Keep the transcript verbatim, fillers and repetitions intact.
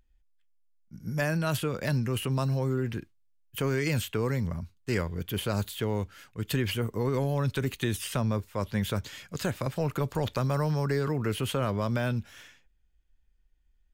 Men alltså ändå så man har ju så är jag enstöring va. Det jag vet du, så att jag och trivs och jag har inte riktigt samma uppfattning så att jag träffar folk och pratar med dem och det är roligt och sådär va, men